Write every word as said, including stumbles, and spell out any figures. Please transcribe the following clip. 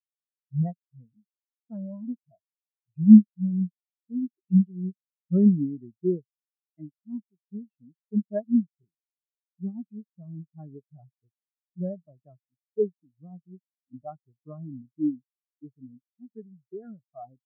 neck pain, sciatica, joint pain, birth injury, herniated disc, and complications from pregnancy. Rogers Stein Chiropractic, led by Doctor Stacy Rogers and Doctor Brian McGee, is an integrity-verified